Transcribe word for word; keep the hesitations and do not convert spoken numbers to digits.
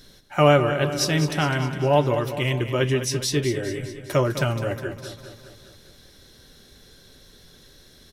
However, at the same time, Waldorf gained a budget subsidiary, Colortone Records.